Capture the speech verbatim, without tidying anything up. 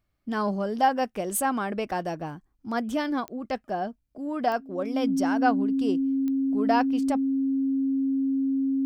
ನಾವ್ ಹೊಲ್ದಾಗ ಕೆಲ್ಸಾ ಮಾಡ್ಬೇಕಾದಾಗ ಮಧ್ಯಾನ್ಹ ಊಟಕ್ಕ ಕೂಡಾಕ್ ಒಳ್ಳೆ ಜಾಗಾ ಹುಡ್ಕಿ ಕುಡಾಕಿಷ್ಟ.